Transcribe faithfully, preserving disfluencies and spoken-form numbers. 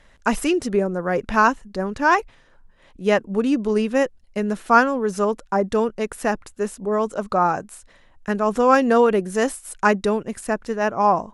I seem to be on the right path, don't I? Yet, would you believe it? In the final result, I don't accept this world of gods. And although I know it exists, I don't accept it at all.